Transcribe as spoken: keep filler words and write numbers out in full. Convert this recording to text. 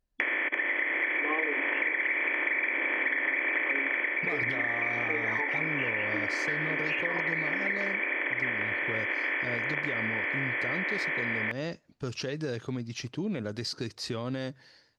Guarda, allora, se non ricordo male, dunque, eh, dobbiamo intanto, secondo me, procedere, come dici tu, nella descrizione